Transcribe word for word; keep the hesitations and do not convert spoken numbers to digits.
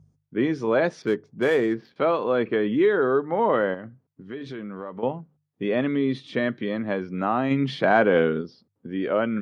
These last six days felt like a year or more. Vision rubble. The enemy's champion has nine shadows. The